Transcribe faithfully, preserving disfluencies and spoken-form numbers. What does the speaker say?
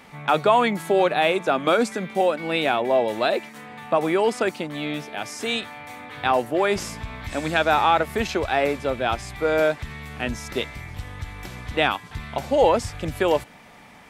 Our going forward aids are most importantly our lower leg, but we also can use our seat, our voice, and we have our artificial aids of our spur and stick. Now, a horse can fill a